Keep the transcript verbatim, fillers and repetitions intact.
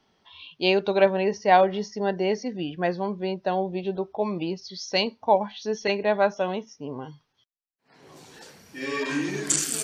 E aí eu tô gravando esse áudio em cima desse vídeo, mas vamos ver então o vídeo do começo, sem cortes e sem gravação em cima. E aí,